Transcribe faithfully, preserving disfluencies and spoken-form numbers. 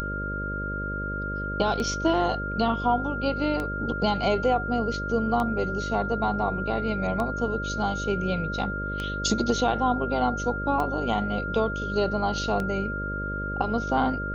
Ya işte yani hamburgeri yani evde yapmaya alıştığımdan beri dışarıda ben de hamburger yemiyorum ama tavuk için aynı şey diyemeyeceğim. Çünkü dışarıda hamburger hem çok pahalı yani dört yüz liradan aşağı değil. Ama sen